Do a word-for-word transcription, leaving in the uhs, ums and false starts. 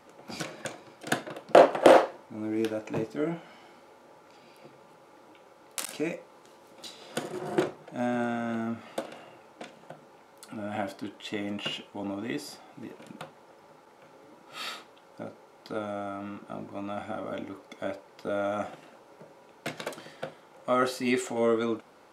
I'm gonna read that later. Okay. Um, then I have to change one of these. But um, I'm gonna have a look at uh, R C four will